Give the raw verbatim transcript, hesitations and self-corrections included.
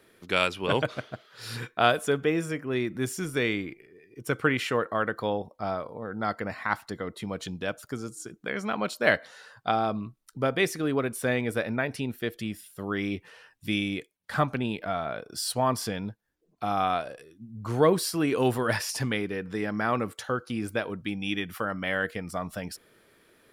guys will. uh, so basically, this is a it's a pretty short article. Uh, we're not going to have to go too much in depth because it's there's not much there. Um, but basically, what it's saying is that in nineteen fifty-three, the company uh, Swanson uh, grossly overestimated the amount of turkeys that would be needed for Americans on Thanksgiving.